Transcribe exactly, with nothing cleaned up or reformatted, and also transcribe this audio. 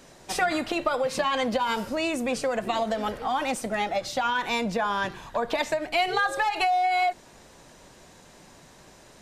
Sure you keep up with Sean and John. Please be sure to follow them on, on Instagram at Sean and John, or catch them in Las Vegas.